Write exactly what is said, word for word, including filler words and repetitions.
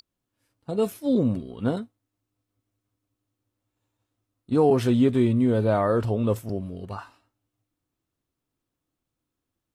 他的父母呢，又是一对虐待儿童的父母吧。